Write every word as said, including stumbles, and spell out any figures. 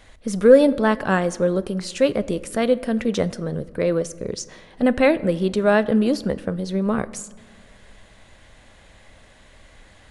His brilliant black eyes were looking straight at the excited country gentleman with grey whiskers, and apparently he derived amusement from his remarks.